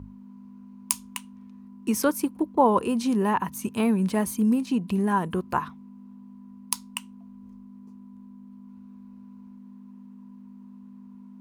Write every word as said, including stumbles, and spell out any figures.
Ìsọtipúpọ̀ èjìlá àti ẹ̀rin já sí méjìdínláàádọ́ta.